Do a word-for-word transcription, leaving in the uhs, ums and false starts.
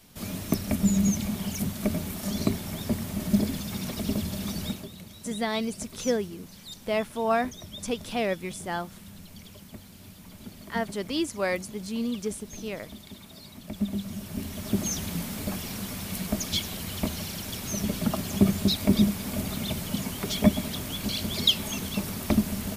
Design is to kill you. Therefore, take care of yourself. After these words, the genie disappeared.